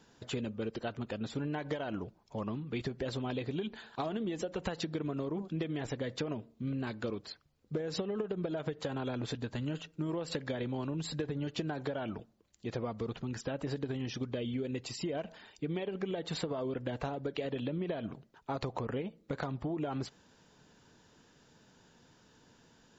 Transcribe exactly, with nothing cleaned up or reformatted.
የነበረ ጥቃት መቀነሱን እናገራሉ። ሆኖም በኢትዮጵያ ሶማሌ ክልል አሁንም የጸጥታ ችግር መኖሩ እንደሚያሰጋቸው ነው የሚናገሩት። በሶሎሎ ደንበላ ፈጫና ላሉ ስደተኞች ኑሮ አስቸጋሪ መሆኑን ስደተኞች ይናገራሉ። የተባበሩት መንግስታት የስደተኞች ጉዳይ ዩ ኤን ኤች ሲ አር የሚያደርግላቸው ሰብአዊ እርዳታ በቂ አይደለም ይላሉ። አቶ ኮሬ በካምፑ ለአምስት